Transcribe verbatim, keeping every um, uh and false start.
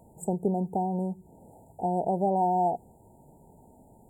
sentimentálny, oveľa